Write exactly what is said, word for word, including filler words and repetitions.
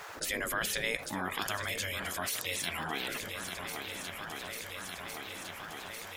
University or other major universities in Iran.